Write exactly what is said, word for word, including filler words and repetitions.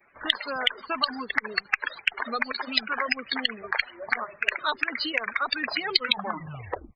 Să, să vă mulțumim. Vă mulțumim, să vă mulțumim. Apreciem, apreciem.